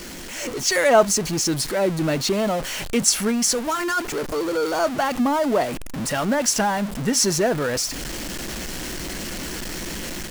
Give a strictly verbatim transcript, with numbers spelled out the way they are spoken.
It sure helps if you subscribe to my channel. It's free, so why not drip a little love back my way? Until next time, this is Everest.